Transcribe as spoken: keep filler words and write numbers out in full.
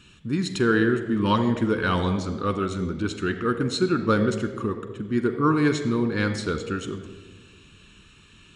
These terriers, belonging to the Allens and others in the district, are considered by Mister Cook to be the earliest known ancestors of